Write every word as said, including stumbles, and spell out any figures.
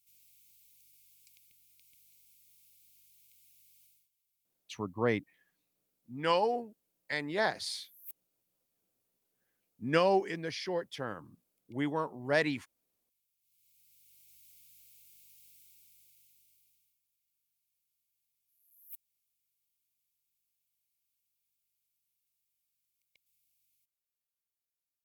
Were great. No and yes. No in the short term. We weren't ready for